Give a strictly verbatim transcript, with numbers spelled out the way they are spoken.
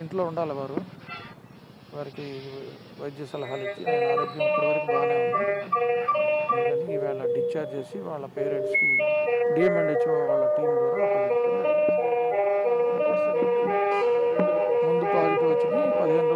ఇంట్లో ఉండాలి వారు వారికి వైద్య సలహాలు ఇచ్చి నేను ఆరోగ్యం ఇప్పటివరకు బాగానే ఉంది అందుకని ఈవేళ డిశ్చార్జ్ చేసి వాళ్ళ పేరెంట్స్కి డిఎంఎన్హెచ్ఓ వాళ్ళ టీం ద్వారా అప్పచెప్తున్నారు. ముందు పాజిటివ్ వచ్చింది పదిహేను